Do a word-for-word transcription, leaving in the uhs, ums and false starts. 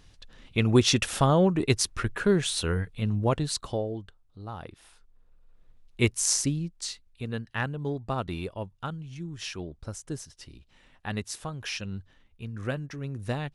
in which it found its precursor in what is called life, its seat in an animal body of unusual plasticity, and its function in rendering that